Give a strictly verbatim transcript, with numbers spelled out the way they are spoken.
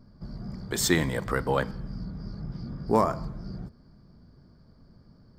Be seeing you, pretty boy. What?